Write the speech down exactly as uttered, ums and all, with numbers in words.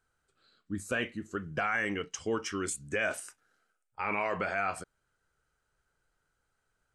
We thank you for dying a torturous death on our behalf.